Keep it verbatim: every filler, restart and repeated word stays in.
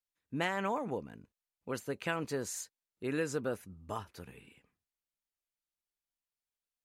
man or woman, was the Countess Elizabeth Bathory.